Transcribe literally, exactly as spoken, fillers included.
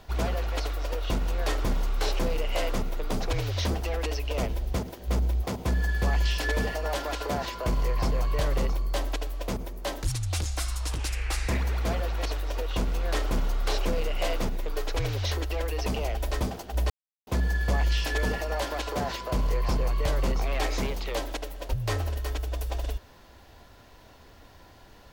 Right at this position here, straight ahead, in between the two, there it is again. Watch, straight ahead off my flashlight there, so there it is. Right at this position here, straight ahead, in between the two, there it is again. Watch, straight ahead off my flashlight there, so there it is. Oh yeah, I see it too.